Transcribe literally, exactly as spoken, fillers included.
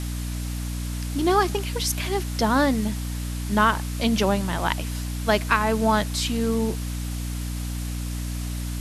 you know, I think I'm just kind of done not enjoying my life. Like, I want to